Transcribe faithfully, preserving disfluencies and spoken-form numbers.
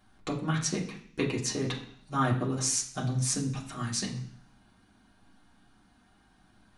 dogmatic, bigoted, libellous and unsympathising.